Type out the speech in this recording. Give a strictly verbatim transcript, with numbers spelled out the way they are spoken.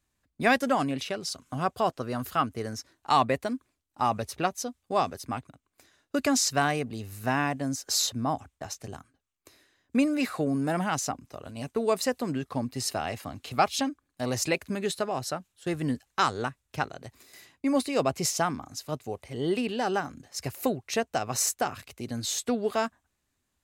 Jag heter Daniel Kjellson och här pratar vi om framtidens arbeten, arbetsplatser och arbetsmarknad. Hur kan Sverige bli världens smartaste land? Min vision med de här samtalen är att oavsett om du kom till Sverige för en kvart sedan eller släkt med Gustav Vasa så är vi nu alla kallade. Vi måste jobba tillsammans för att vårt lilla land ska fortsätta vara starkt i den stora